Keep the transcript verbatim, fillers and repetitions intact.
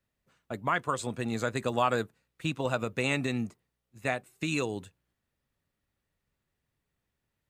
like my personal opinion is I think a lot of people have abandoned that field